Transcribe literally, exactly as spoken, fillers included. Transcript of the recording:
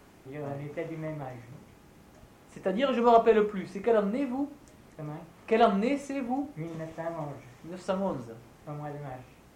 Il y a un état du même âge. C'est-à-dire, je ne me rappelle plus. C'est quelle année, vous? Comment? Quelle année c'est, vous? mille neuf cent onze. mille neuf cent onze. Pas moi de match.